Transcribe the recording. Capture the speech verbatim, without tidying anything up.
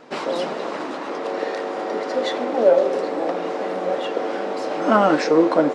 آه شروع کنیم.